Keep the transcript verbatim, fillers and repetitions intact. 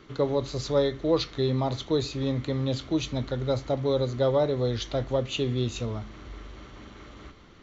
Вот со своей кошкой и морской свинкой мне скучно, когда с тобой разговариваешь, так вообще весело.